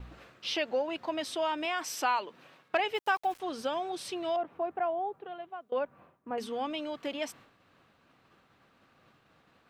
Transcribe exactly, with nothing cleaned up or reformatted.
chegou e começou a ameaçá-lo. Para evitar confusão, o senhor foi para outro elevador, mas o homem o teria